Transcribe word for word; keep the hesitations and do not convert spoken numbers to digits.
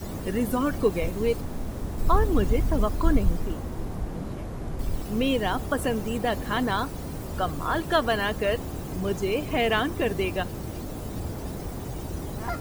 Resort کو گئے ہوئے اور مجھے توقع نہیں تھی۔ میرا پسندیدہ کھانا کمال کا بنا کر مجھے حیران کر دے گا۔